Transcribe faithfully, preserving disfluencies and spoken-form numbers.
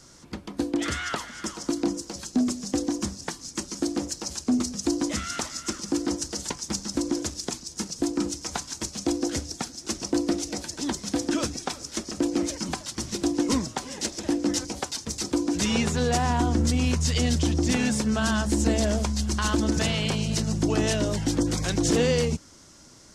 Please allow me to introduce myself. I'm a man of wealth and taste.